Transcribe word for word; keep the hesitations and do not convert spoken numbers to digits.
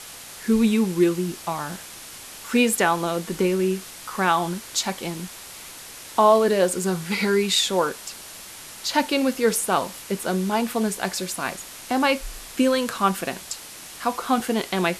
who you really are. Please download the Daily Crown Check-In. All it is is a very short check-in with yourself. It's a mindfulness exercise. Am I feeling confident? How confident am I